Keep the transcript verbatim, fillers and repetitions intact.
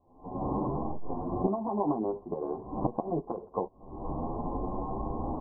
When I have all my notes together, I finally start sculpting.